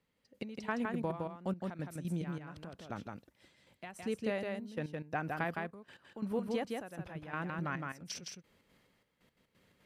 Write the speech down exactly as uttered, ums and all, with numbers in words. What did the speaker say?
in Italien, Italien geboren und kam mit sieben Jahren nach Deutschland. Erst lebte er in München, dann Freiburg und wohnt jetzt seit ein paar Jahren in Mainz.